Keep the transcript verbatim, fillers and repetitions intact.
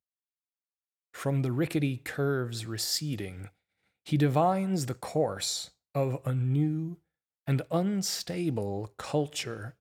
From the rickety curves receding, he divines the course of a new and unstable culture